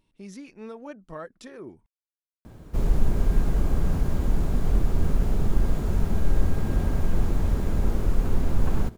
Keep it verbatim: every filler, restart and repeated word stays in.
He's eating the wood part, too.